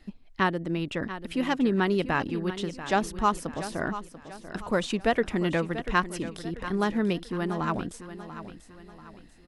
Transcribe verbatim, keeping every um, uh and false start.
added the Major. "If you have any money about you, which is just possible, sir, of course you'd better turn it over to Patsy to keep and let her make you an allowance."